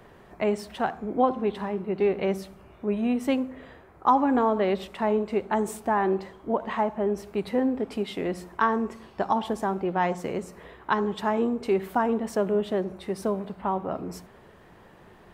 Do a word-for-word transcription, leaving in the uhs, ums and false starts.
is try, what we're trying to do is we're using our knowledge trying to understand what happens between the tissues and the ultrasound devices and trying to find a solution to solve the problems.